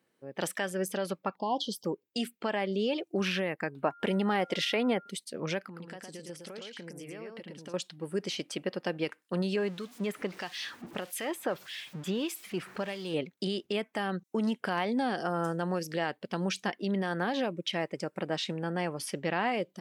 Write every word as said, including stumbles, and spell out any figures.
рассказывает сразу по качеству и в параллель уже как бы принимает решение, то есть уже коммуникация идет с застройщиком, с девелопером для того, чтобы вытащить тебе тот объект. У нее идут несколько процессов, действий в параллель. И это уникально, на мой взгляд, потому что именно она же обучает отдел продаж, именно она его собирает,